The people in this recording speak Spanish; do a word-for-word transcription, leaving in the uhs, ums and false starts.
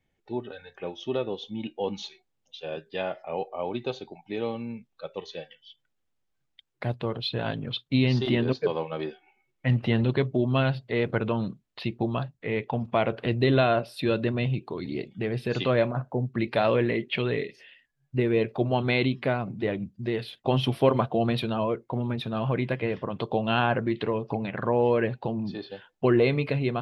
Tour en el Clausura dos mil once. O sea, ya a- ahorita se cumplieron catorce años. catorce años. Y Sí, entiendo es que, toda una vida. entiendo que Pumas, eh, perdón, sí, Pumas eh, comparte, es de la Ciudad de México y eh, debe ser Sí, todavía más complicado el hecho de, de ver cómo América, de, al- de s- con sus formas, como mencionado, como mencionabas ahorita, que de pronto con árbitros, con errores, con sí, sí. polémicas y demás